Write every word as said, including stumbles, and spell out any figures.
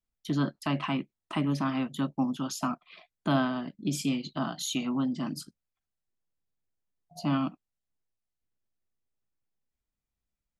就是在态态度上还有这工作上的一些呃学问这样子，这样。